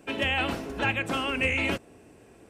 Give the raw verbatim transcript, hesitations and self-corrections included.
Down like a tornado.